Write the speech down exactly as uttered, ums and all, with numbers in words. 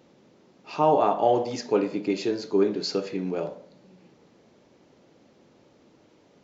how are all these qualifications going to serve him well